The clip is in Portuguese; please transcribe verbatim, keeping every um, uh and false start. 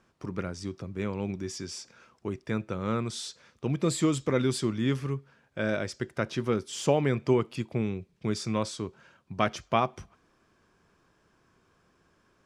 para o Brasil também ao longo desses oitenta anos. Estou muito ansioso para ler o seu livro. É, a expectativa só aumentou aqui com, com esse nosso bate-papo.